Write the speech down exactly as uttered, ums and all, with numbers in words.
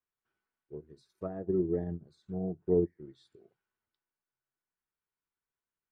For his father ran a small grocery store.